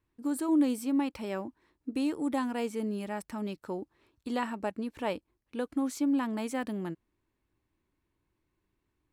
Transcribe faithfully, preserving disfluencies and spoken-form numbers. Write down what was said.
जिगुजौ नैजि मायथाइयाव, बे उदां रायजोनि राजथावनिखौ इलाहाबादनिफ्राय लक्ष्नौसिम लांनाय जादोंमोन।